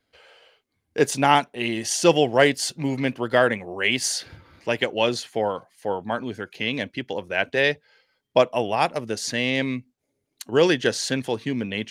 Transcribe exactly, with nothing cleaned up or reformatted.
It's not a civil rights movement regarding race like it was for for Martin Luther King and people of that day, but a lot of the same really just sinful human nature